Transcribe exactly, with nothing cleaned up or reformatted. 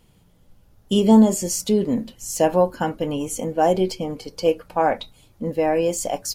Even as a student, several companies invited him to take part in various expeditions.